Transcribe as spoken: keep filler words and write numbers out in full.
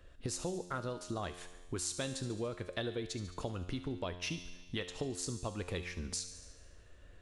His whole adult life was spent in the work of elevating the common people by cheap yet wholesome publications.